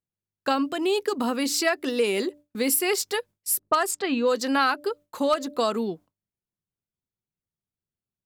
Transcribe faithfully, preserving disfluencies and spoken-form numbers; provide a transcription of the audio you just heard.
कंपनीक भविष्यक लेल विशिष्ट, स्पष्ट योजनाक खोज करू।